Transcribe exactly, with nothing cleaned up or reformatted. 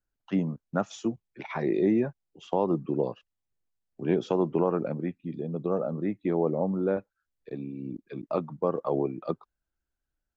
قيمة نفسه الحقيقية قصاد الدولار. وليه قصاد الدولار الأمريكي؟ لأن الدولار الأمريكي هو العملة الأكبر أو الأكثر